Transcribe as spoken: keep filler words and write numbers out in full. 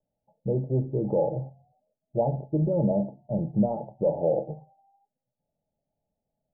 Make this your goal. Watch the donut and not the hole.